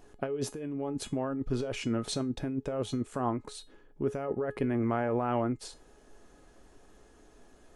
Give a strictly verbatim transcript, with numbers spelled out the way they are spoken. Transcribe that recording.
I was then once more in possession of some ten thousand francs, without reckoning my allowance.